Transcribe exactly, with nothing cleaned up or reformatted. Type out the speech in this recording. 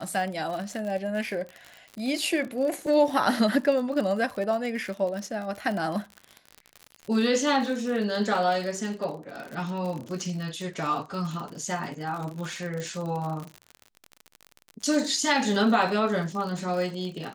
三年了，现在真的是一去不复返了，根本不可能再回到那个时候了。现在我太难了。我觉得现在就是能找到一个先苟着，然后不停的去找更好的下一家，而不是说，就是现在只能把标准放的稍微低一点，